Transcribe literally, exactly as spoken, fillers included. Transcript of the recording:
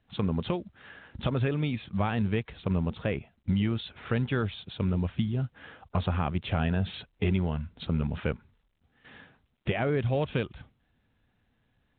som nummer to. Thomas Helmis, Vejen Væk som nummer tre. Muse, Frangers som nummer fire. Og så har vi China's Anyone som nummer fem. Det er jo et hårdt felt.